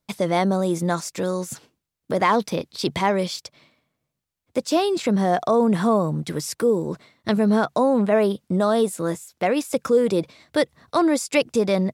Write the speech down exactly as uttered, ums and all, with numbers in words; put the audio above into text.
breath of Emily's nostrils. Without it, she perished. The change from her own home to a school, and from her own very noiseless, very secluded, but unrestricted and